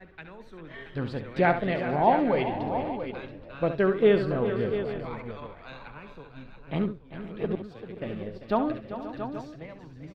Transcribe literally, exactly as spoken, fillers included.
And also, there's a definite wrong way to do it, but there is no good way. And, and the thing is, don't, don't, don't.